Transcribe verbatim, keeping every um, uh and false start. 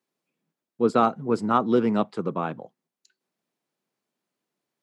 was, uh, was not living up to the Bible.